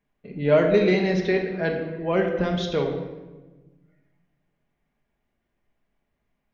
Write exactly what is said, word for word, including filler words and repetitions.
Yardley Lane Estate at Walthamstow.